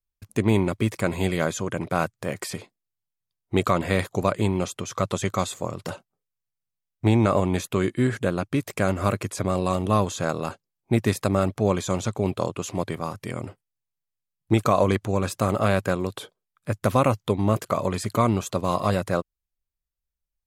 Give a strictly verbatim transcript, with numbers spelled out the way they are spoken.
jätti Minna pitkän hiljaisuuden päätteeksi. Mikan hehkuva innostus katosi kasvoilta. Minna onnistui yhdellä pitkään harkitsemallaan lauseella nitistämään puolisonsa kuntoutusmotivaation. Mika oli puolestaan ajatellut, että varattu matka olisi kannustavaa ajatella.